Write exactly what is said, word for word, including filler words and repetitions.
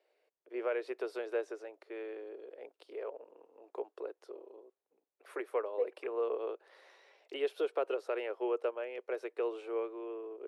vi várias situações dessas em que, em que é um, um completo free for all, aquilo, e as pessoas para atravessarem a rua também, parece aquele jogo